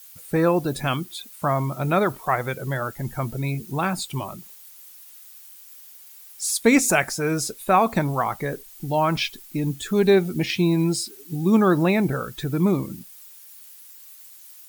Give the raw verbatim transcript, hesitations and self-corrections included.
failed attempt from another private American company last month. SpaceX's Falcon rocket launched Intuitive Machines' lunar lander to the moon.